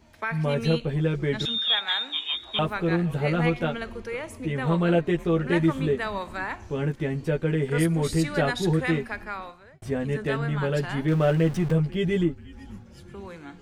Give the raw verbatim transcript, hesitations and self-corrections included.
माझा पहिला बेडरूम साफ करून झाला होता तेव्हा मला ते चोरटे दिसले, पण त्यांच्याकडे हे मोठे चाकू होते ज्याने त्यांनी मला जीवे मारण्याची धमकी दिली.